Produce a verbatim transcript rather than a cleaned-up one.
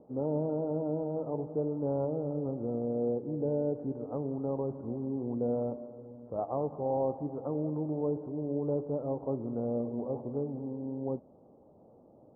ما أرسلنا إلى فرعون رسولا فعصى فرعون الرسول فأخذناه أخذا